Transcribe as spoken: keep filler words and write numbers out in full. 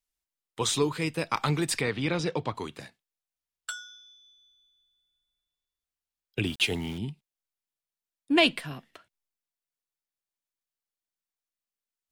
Poslouchejte a anglické výrazy opakujte. Líčení. Make-up.